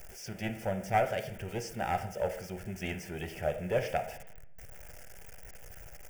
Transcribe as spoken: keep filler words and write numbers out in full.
zu den von zahlreichen Touristen Aachens aufgesuchten Sehenswürdigkeiten der Stadt.